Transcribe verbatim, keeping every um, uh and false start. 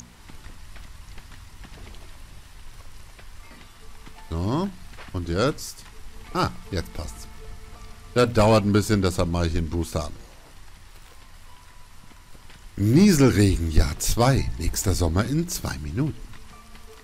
So. Und jetzt? Ah, jetzt passt's. Das dauert ein bisschen, deshalb mache ich den Booster an. Nieselregen, Jahr zwei. Nächster Sommer in zwei Minuten.